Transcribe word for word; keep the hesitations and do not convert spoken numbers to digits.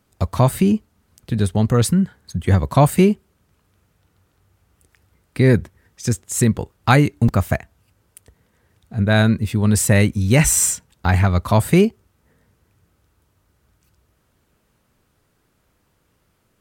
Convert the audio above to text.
a coffee to just one person. So do you have a coffee? Good. It's just simple. Hay un café. And then if you want to say, yes, I have a coffee.